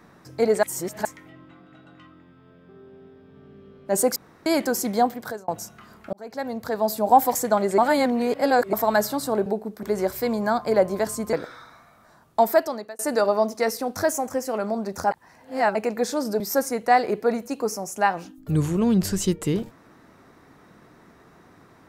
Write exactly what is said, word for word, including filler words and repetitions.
et les artistes. La sexualité est aussi bien plus présente. On réclame une prévention renforcée dans les écoles et l'information sur le beaucoup plus plaisir féminin et la diversité. En fait, on est passé de revendications très centrées sur le monde du travail à quelque chose de plus sociétal et politique au sens large. Nous voulons une société